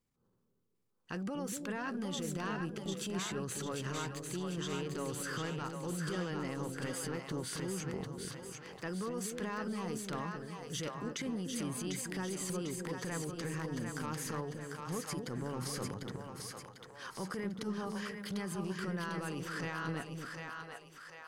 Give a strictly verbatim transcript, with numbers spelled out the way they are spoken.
Ak bolo správne, že Dávid utiešil svoj hlad tým, že jedol z chleba oddeleného pre svätú službu, tak bolo správne aj to, že učeníci získali svoju potravu trhaním klasov, hoci to bolo v sobotu. Okrem toho, kňazi vykonávali v chráme